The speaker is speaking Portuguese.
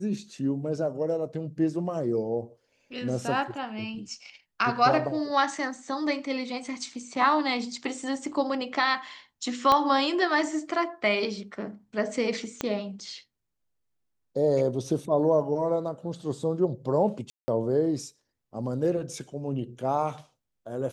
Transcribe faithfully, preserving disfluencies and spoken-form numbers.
existiu, mas agora ela tem um peso maior nessa questão Exatamente. de Agora, trabalho. com a ascensão da inteligência artificial, né, a gente precisa se comunicar de forma ainda mais estratégica para ser eficiente. É, você falou agora na construção de um prompt, talvez, a maneira de se comunicar, ela é